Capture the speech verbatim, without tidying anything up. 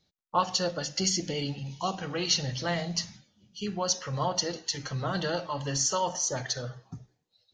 After participating in Operation Atlante, he was promoted to commander of the South Sector.